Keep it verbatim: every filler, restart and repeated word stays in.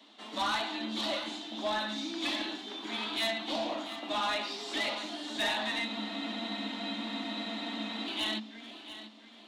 five, six, one, two, three, and four, five, six, seven, and